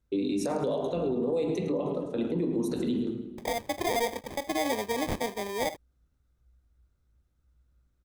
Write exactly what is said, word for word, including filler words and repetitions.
يساعده اكتر وان هو ينتج له اكتر، فالاثنين بيبقوا مستفيدين.